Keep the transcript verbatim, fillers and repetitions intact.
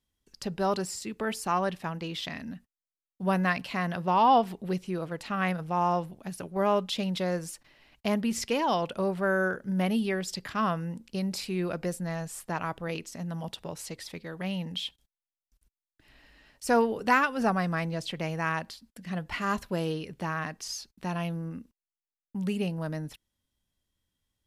to build a super solid foundation, one that can evolve with you over time, evolve as the world changes, and be scaled over many years to come into a business that operates in the multiple six-figure range. So that was on my mind yesterday, that the kind of pathway that that I'm leading women through.